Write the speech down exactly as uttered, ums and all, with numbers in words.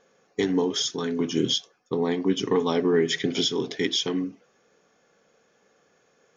In most languages, the language or libraries can facilitate some